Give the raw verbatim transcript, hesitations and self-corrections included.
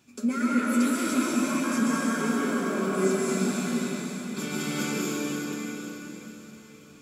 Now it's time to head back to Mother Earth.